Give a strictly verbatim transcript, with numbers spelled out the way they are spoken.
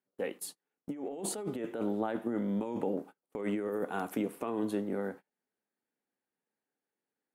dates. You also get the Lightroom Mobile for your uh, for your phones and your